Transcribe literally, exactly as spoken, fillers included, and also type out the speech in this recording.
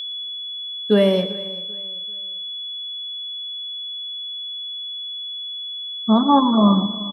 对，哦，